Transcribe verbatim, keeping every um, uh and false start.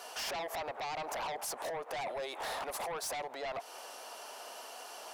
shelf on the bottom to help support that weight, and of course that'll be on